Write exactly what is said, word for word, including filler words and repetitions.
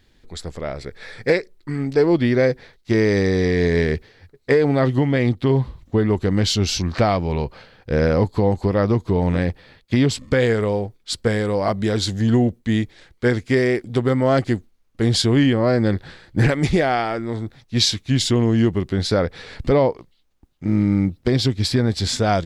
questa frase. E mh, devo dire che è un argomento, quello che ha messo sul tavolo eh, Ocon, Corrado Ocone, che io spero, spero abbia sviluppi, perché dobbiamo anche, penso io, eh, nel, nella mia, chi, chi sono io per pensare, però mh, penso che sia necessario